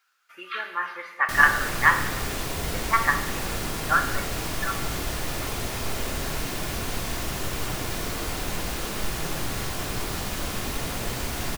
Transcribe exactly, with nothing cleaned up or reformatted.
sencillo más destacado del álbum es la canción Don't Let Me Go.